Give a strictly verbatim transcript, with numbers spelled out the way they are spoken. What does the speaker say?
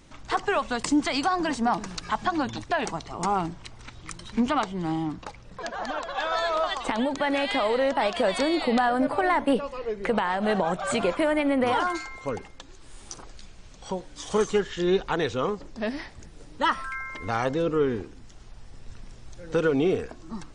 밥 필요 없어요. 진짜 이거 한 그릇이면 밥 한 그릇 뚝딱일 것 같아요. 와, 진짜 맛있네. 장목반의 겨울을 밝혀준 고마운 콜라비. 그 마음을 멋지게 표현했는데요. 콜. 콜캐시 안에서 라! 라디오를 들으니